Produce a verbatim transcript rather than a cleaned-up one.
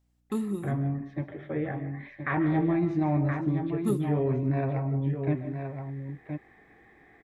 Pra Uhum. mim sempre foi a, a minha mãezona, assim, que eu tô de olho nela há muito tempo.